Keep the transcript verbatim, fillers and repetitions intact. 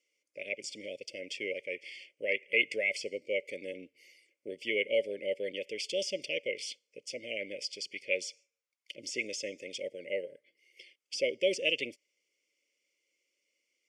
That happens to me all the time too. Like I write eight drafts of a book and then review it over and over, and yet there's still some typos that somehow I miss just because I'm seeing the same things over and over. So those editing